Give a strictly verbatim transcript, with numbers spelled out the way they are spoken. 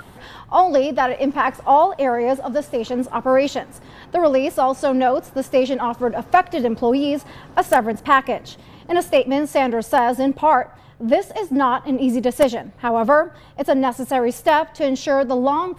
only that it impacts all areas of the station's operations. The release also notes the station offered affected employees a severance package. In a statement, Sanders says, in part, this is not an easy decision. However, it's a necessary step to ensure the long